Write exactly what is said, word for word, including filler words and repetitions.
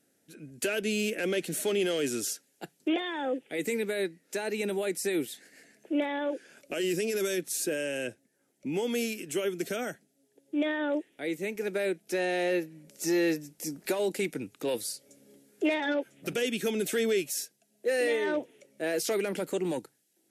Daddy and making funny noises? No. Are you thinking about Daddy in a white suit? No. Are you thinking about uh, Mummy driving the car? No. Are you thinking about uh, d- d- goalkeeping gloves? No. The baby coming in three weeks? Yay. No. Uh, Strawberry Alarm Clock Cuddle Mug?